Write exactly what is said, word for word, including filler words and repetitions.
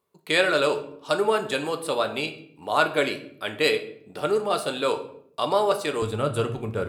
కేరళలో హనుమాన్ జన్మోత్సవాన్ని మార్గళి అంటే ధనుర్మాసంలో అమావాస్య రోజున జరుపుకుంటారు.